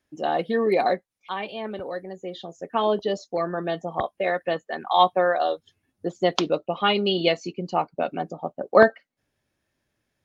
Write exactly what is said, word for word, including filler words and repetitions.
Uh, here we are. I am an organizational psychologist, former mental health therapist, and author of the snifty book behind me, Yes, You Can Talk About Mental Health at Work.